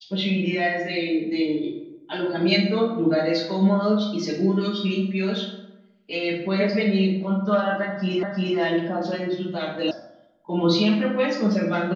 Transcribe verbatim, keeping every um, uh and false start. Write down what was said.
posibilidades de, de alojamiento, lugares cómodos y seguros, limpios. Eh, puedes venir con toda la tranquilidad en el caso de disfrutar de las, como siempre, pues conservando